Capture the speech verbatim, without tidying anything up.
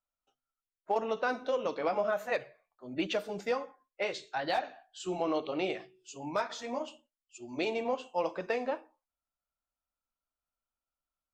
Por lo tanto, lo que vamos a hacer con dicha función es hallar su monotonía, sus máximos, sus mínimos o los que tenga,